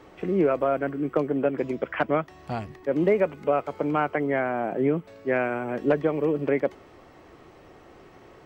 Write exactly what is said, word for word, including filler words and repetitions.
Actually ba nandun kong kamdan kajing perkat ma. Kamdai ka ba kapan matang ya ayu ya lajong ru ndrei ka